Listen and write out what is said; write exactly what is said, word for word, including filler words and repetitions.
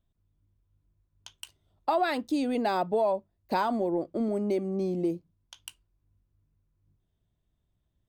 Ọnwa nke iri na abụọ ka a mụrụ ụmụnne m niile.